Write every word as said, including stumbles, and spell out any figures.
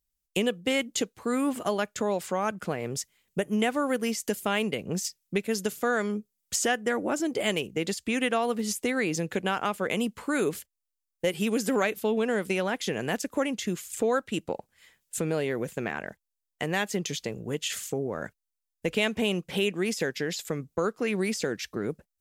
in a bid to prove electoral fraud claims, but never released the findings because the firm said there wasn't any. They disputed all of his theories and could not offer any proof that he was the rightful winner of the election. And that's according to four people familiar with the matter. And that's interesting. Which four? The campaign paid researchers from Berkeley Research Group,